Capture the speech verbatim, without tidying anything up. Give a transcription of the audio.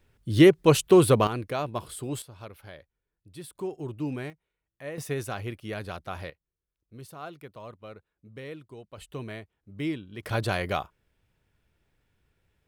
یہ پشتو زبان کا مخصوص حرف ہے جس کو اردو میں اَے سے ظاہر کیا جاتا ہے، مثال کے طور پر بیل کو پشتو میں بیل لکھا جائے گا۔